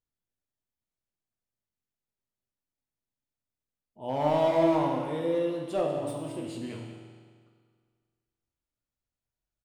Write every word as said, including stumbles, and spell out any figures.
ああ、えー、じゃあもうその人にしてみるよ。